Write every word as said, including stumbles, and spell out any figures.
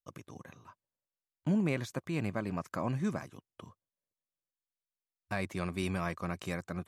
pituudella. Mun mielestä pieni välimatka on hyvä juttu. Äiti on viime aikoina kiertänyt